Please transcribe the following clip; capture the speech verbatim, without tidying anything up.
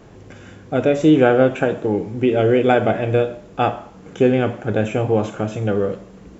a taxi driver tried to beat a red light but ended up killing a pedestrian who was crossing the road